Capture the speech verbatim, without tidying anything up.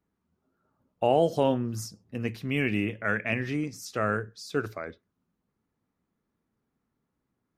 All homes in the community are Energy Star certified.